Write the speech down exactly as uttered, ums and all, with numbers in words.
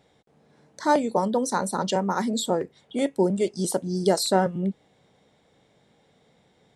他與廣東省省長馬興瑞於本月二十二日上午